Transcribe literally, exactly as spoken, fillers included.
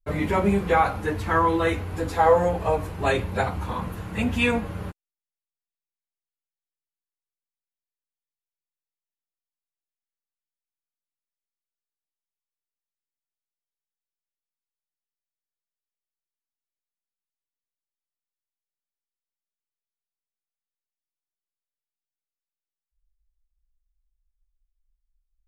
w w w dot the tarot light the tarot of light dot com. Thank you.